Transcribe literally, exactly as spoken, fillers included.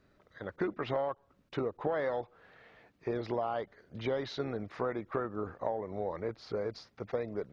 And a Cooper's hawk to a quail is like Jason and Freddy Krueger all in one. It's, uh, it's the thing that